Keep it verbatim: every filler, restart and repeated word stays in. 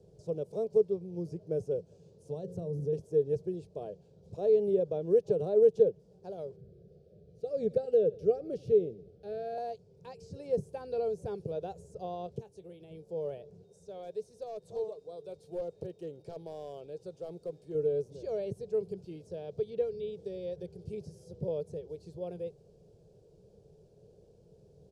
von der Frankfurter Musikmesse zweitausendsechzehn. Jetzt bin ich bei Pioneer, beim Richard. Hi, Richard. Hello. So you got a drum machine? Uh, actually, a standalone sampler. That's our category name for it. So uh, this is our tour. Oh, well, that's word picking. Come on, it's a drum computer, isn't it? Sure, it's a drum computer, but you don't need the the computer to support it, which is one of it.